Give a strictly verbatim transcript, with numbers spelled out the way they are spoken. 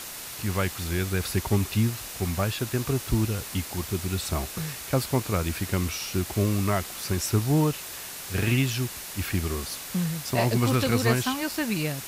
que o vai cozer deve ser contido com baixa temperatura e curta duração. Caso contrário, ficamos com um naco sem sabor, rijo e fibroso. Uhum. São algumas das razões. A curta duração eu sabia.